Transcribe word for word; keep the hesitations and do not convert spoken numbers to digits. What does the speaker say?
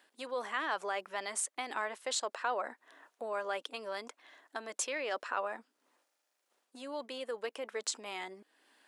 You will have, like Venice, an artificial power, or, like England, a material power. You will be the wicked rich man.